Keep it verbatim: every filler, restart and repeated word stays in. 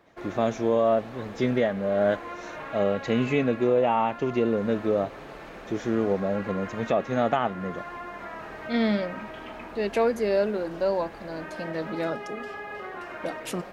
比方说很经典的呃陈奕迅的歌呀，周杰伦的歌，就是我们可能从小听到大的那种。嗯，对，周杰伦的我可能听的比较多，什么